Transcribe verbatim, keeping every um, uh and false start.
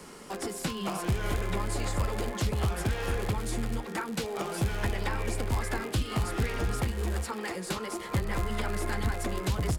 to seize. The ones who's following dreams, the ones who knock down doors and allow us to pass down keys. Break up and speak with a tongue that is honest, and now we understand how to be modest.